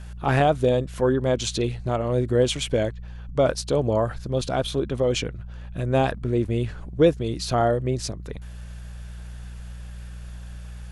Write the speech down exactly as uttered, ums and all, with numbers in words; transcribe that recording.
I have then, for your majesty, not only the greatest respect, but still more, the most absolute devotion, and that, believe me, with me, sire, means something.